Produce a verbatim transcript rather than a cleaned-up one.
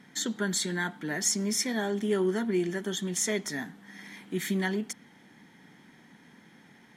subvencionable s'iniciarà el dia u d'abril de dos mil setze i finalitzarà